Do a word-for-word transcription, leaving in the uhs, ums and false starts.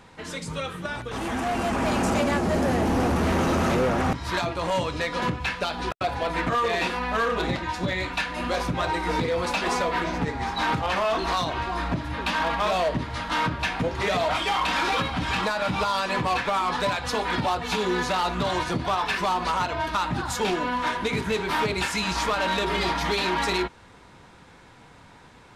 Six foot flat, but you do your thing straight out the hood. Yeah. Shit out the hood, nigga. Doctor left my nigga dead. Early nigga twin. The rest of my niggas here. What's spit up these niggas? Uh-huh. Uh. Yo. Yo. Not a line in my rhyme that I talk about jewels. I knows about crime, how to pop the tool. Niggas living fantasies, trying to live in a dream till they